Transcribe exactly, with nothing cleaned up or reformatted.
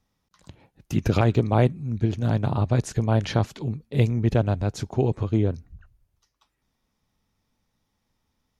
Die drei Gemeinden bilden eine Arbeitsgemeinschaft, um eng miteinander zu kooperieren.